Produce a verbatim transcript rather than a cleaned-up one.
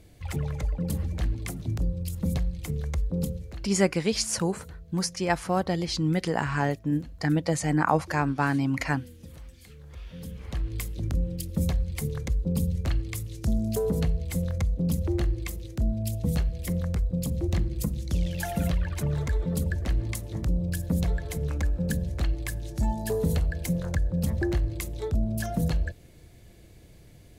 Dieser Gerichtshof muss die erforderlichen Mittel erhalten, damit er seine Aufgaben wahrnehmen kann.